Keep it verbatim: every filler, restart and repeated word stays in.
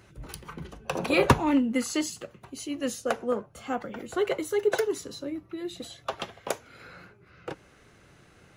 get on the system. You see this like little tab right here. It's like a, it's like a Genesis. Like it's just